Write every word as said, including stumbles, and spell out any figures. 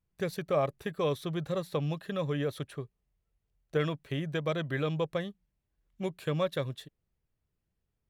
ଅପ୍ରତ୍ୟାଶିତ ଆର୍ଥିକ ଅସୁବିଧାର ସମ୍ମୁଖୀନ ହୋଇଆସୁଛୁ, ତେଣୁ ଫି' ଦେବାରେ ବିଳମ୍ବ ପାଇଁ ମୁଁ କ୍ଷମା ଚାହୁଁଛି।